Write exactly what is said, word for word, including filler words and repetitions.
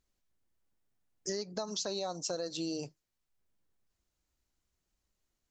एकदम सही आंसर है जी।